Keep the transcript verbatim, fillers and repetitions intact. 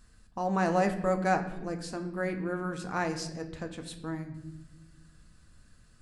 All my life broke up like some great river's ice at touch of spring.